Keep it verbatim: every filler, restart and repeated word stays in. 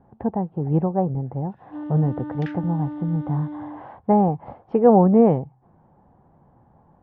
토닥의 위로가 있는데요. 오늘도 그랬던 것 같습니다. 네, 지금 오늘